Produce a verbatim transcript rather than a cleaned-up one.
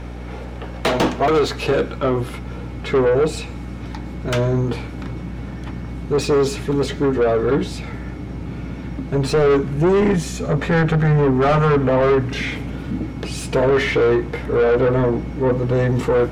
I bought this kit of tools, and this is for the screwdrivers. And so these appear to be a rather large star shape, or I don't know what the name for it